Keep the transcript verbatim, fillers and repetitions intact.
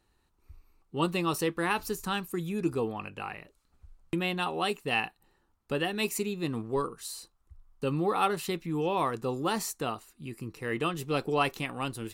One thing I'll say, perhaps it's time for you to go on a diet. You may not like that, but that makes it even worse. The more out of shape you are, the less stuff you can carry. Don't just be like, well, I can't run, so I'm just